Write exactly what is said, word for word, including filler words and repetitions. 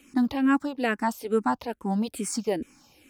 नोंथाङा फैब्ला गासिबो बाथ्राखौ मिथिसिगोन।